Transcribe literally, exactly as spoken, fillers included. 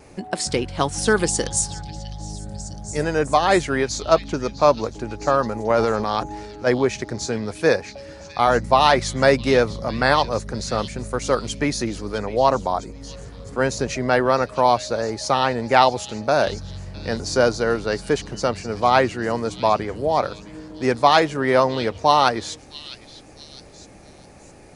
of State Health Services. In an advisory, it's up to the public to determine whether or not they wish to consume the fish. Our advice may give amount of consumption for certain species within a water body. For instance, you may run across a sign in Galveston Bay and it says there's a fish consumption advisory on this body of water. The advisory only applies